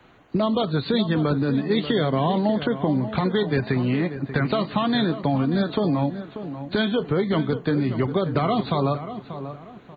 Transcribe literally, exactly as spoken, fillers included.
Number the same but then A K R long trick on concrete the thing, then that's Hanen on the natural no. Then the program got then you got Daran Sala.